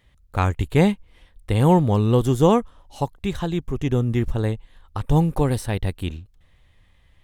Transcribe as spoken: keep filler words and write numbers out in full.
কাৰ্তিকে তেওঁৰ মল্লযুঁজৰ শক্তিশালী প্ৰতিদ্বন্দ্বীৰ ফালে আতংকৰে চাই থাকিল।